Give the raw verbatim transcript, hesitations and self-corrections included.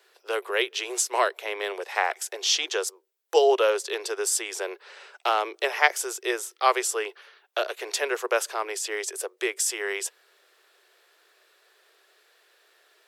the great Jean Smart came in with Hacks, and she just bulldozed into this season. Um, and Hacks is, is obviously a, a contender for Best Comedy Series. It's a big series.